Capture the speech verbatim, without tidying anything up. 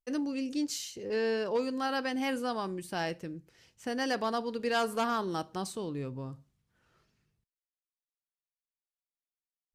Senin bu ilginç e, oyunlara ben her zaman müsaitim. Sen hele bana bunu biraz daha anlat. Nasıl oluyor bu?